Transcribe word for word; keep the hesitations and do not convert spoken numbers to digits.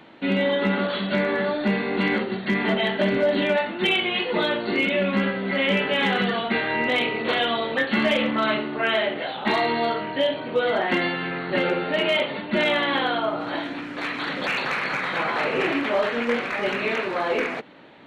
Welcome to Sing Your Life.